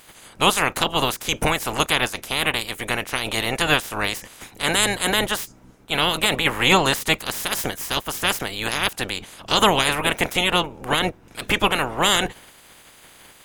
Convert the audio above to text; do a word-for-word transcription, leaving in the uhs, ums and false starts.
Those are a couple of those key points to look at as a candidate if you're going to try and get into this race. And then, and then just, you know, again, be realistic assessment, self-assessment. You have to be. Otherwise, we're going to continue to run, people are going to run